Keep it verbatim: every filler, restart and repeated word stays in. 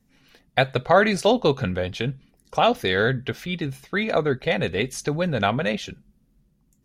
At the party's local convention, Clouthier defeated three other candidates to win the nomination.